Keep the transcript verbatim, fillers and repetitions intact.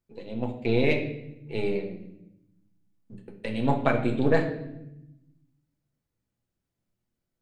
Tenemos que, eh, tenemos partituras